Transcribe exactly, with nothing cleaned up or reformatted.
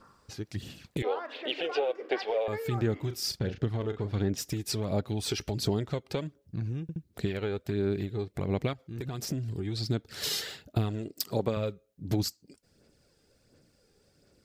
Das ist wirklich. Ja, ich finde ja, das war finde ich ein gutes Beispiel von einer Konferenz, die zwar auch große Sponsoren gehabt haben. Mhm. Karriere, Ego, bla bla bla, mhm. die ganzen, oder Usersnap. Ähm, aber wo es